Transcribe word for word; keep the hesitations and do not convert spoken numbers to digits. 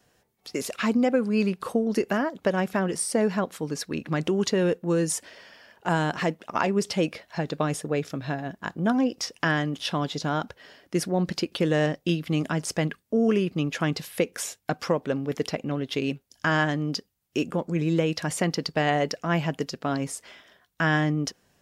It's, I'd never really called it that, but I found it so helpful this week. My daughter was, uh, had, I always take her device away from her at night and charge it up. This one particular evening, I'd spent all evening trying to fix a problem with the technology, and it got really late. I sent her to bed. I had the device, and